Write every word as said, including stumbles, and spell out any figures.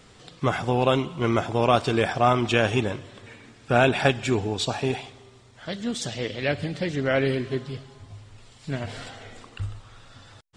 محظورا من محظورات الإحرام جاهلا، فهل حجه صحيح؟ حجه صحيح، لكن تجب عليه الفدية. نعم.